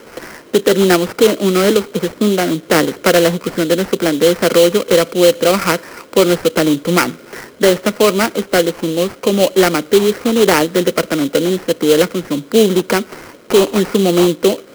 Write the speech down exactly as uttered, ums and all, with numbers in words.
determinamos que uno de los ejes fundamentales para la ejecución de nuestro plan de desarrollo era poder trabajar por nuestro talento humano. De esta forma, establecimos como la matriz general del Departamento Administrativo de la Función Pública, que en su momento